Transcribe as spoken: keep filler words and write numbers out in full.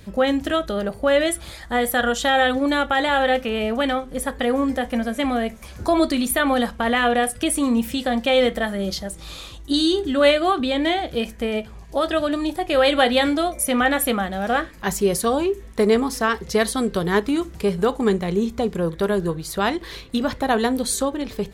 encuentro todos los jueves a desarrollar alguna palabra que, bueno, esas preguntas que nos hacemos de cómo utilizamos las palabras, qué significan, qué hay detrás de ellas. Y luego viene este otro columnista que va a ir variando semana a semana, ¿verdad? Así es, hoy tenemos a Gerson Tonatiu, que es documentalista y productor audiovisual, y va a estar hablando sobre el Festival